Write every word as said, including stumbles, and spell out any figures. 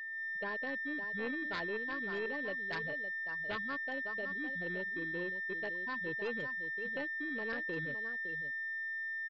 दादाजी होने वाले का मेला लगता है, जहाँ पर सभी धर्मों के लोग इकट्ठा होते हैं, जश्न मनाते हैं।